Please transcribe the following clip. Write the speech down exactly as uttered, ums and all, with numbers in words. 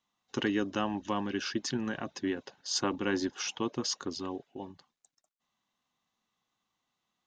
Завтра я дам вам решительный ответ, — сообразив что-то, сказал он.